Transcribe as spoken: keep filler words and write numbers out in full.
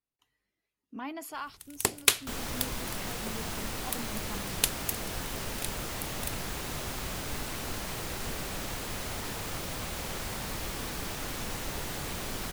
Meines Erachtens müssen diese Möglichkeiten wirklich auch im Umfang